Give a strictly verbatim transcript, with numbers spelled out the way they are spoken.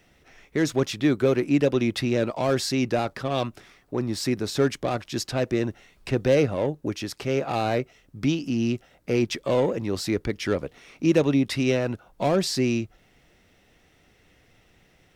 Here's what you do. Go to E W T N R C dot com. When you see the search box, just type in Kibeho, which is K I B E H O, and you'll see a picture of it. E W T N R C